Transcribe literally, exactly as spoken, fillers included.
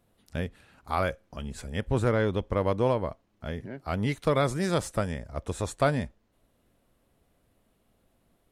Hej. Ale oni sa nepozerajú doprava doľava. Hej. A nikto raz nezastane. A to sa stane.